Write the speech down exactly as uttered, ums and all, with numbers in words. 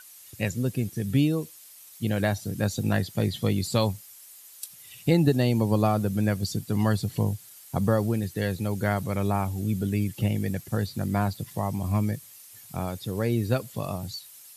that's looking to build, you know, that's a, that's a nice place for you. So in the name of Allah, the Beneficent, the Merciful, I bear witness there is no God but Allah, who we believe came in the person of Master Prophet Muhammad uh, to raise up for us